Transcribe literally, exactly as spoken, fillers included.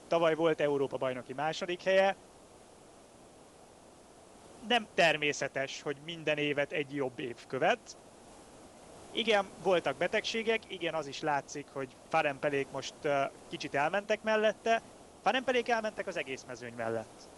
Tavaly volt Európa-bajnoki második helye. Nem természetes, hogy minden évet egy jobb év követ. Igen, voltak betegségek, igen, az is látszik, hogy Van Empelék most uh, kicsit elmentek mellette. Van Empelék elmentek az egész mezőny mellett.